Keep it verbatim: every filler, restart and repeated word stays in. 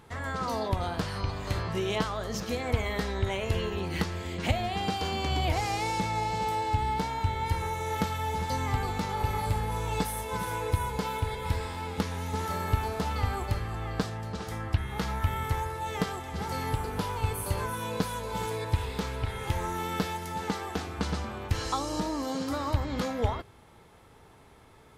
Ow, the hour's getting late. Hey, hey, all along the walk.